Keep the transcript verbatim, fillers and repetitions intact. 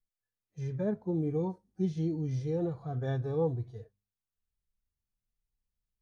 ji ber ku mirov bijî û jiyana xwe berdewam bike.